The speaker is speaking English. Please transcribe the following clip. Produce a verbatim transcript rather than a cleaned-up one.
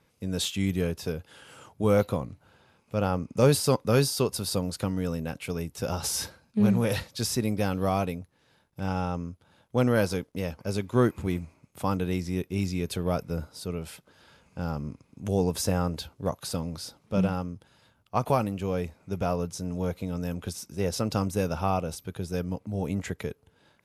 in the studio to work on. But um, those so- those sorts of songs come really naturally to us mm. when we're just sitting down writing. Um, when we're as a yeah as a group, we find it easier easier to write the sort of um, wall of sound rock songs. But mm. um, I quite enjoy the ballads and working on them because yeah sometimes they're the hardest because they're m- more intricate.